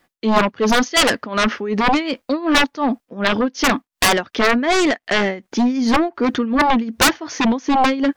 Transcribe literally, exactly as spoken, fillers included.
Et en présentiel, quand l'info est donnée, on l'entend, on la retient. Alors qu'un mail, euh, disons que tout le monde ne lit pas forcément ses mails.